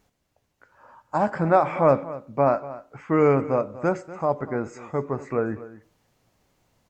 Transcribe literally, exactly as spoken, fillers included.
I cannot help but feel that this topic is hopelessly